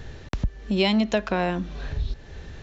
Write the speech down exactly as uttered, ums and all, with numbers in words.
я не такая